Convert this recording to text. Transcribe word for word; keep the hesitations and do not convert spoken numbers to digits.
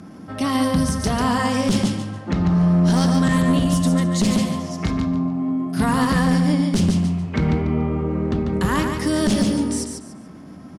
I was dying, hug my knees to my chest, cried. I couldn't